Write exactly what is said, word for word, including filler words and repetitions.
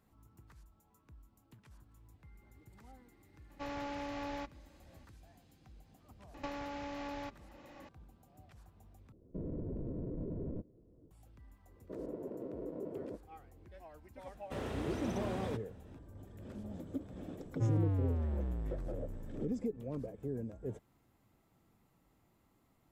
We took a part. We can par out here. It is getting warm back here, isn't it? It's